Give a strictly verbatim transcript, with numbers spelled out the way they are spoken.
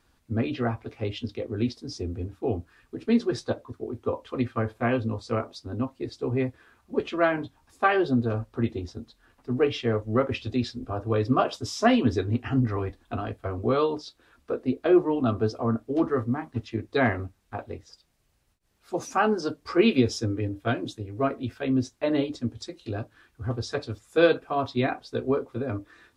major applications get released in Symbian form, which means we're stuck with what we've got, twenty-five thousand or so apps in the Nokia store here, which around one thousand are pretty decent. The ratio of rubbish to decent, by the way, is much the same as in the Android and iPhone worlds, but the overall numbers are an order of magnitude down, at least. For fans of previous Symbian phones, the rightly famous N eight in particular, who have a set of third-party apps that work for them,